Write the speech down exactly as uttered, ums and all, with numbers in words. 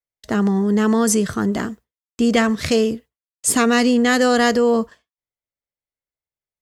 و نمازی خواندم. دیدم خیر، ثمری ندارد و